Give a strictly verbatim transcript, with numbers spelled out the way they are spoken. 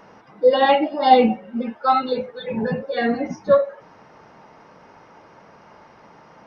Lead had become liquid; the chemist took